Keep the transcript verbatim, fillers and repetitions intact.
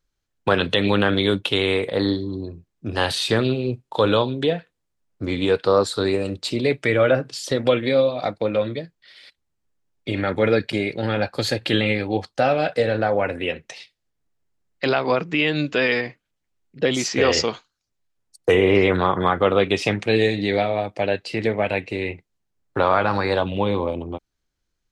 Bueno, tengo un amigo que él nació en Colombia, vivió toda su vida en Chile, pero ahora se volvió a Colombia y me acuerdo que una de las cosas que le gustaba era el aguardiente. El aguardiente Sí, delicioso. sí, me, me acuerdo que siempre llevaba para Chile para que probáramos y era muy bueno.